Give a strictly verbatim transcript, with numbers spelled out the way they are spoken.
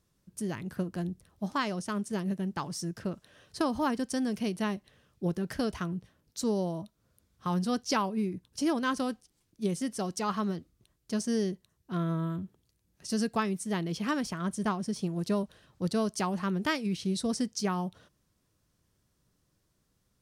自然课，跟我后来有上自然课跟导师课，所以我后来就真的可以在我的课堂做好你说教育。其实我那时候也是走教他们，就是嗯，就是关于自然的一些他们想要知道的事情，我就我就教他们。但与其说是教，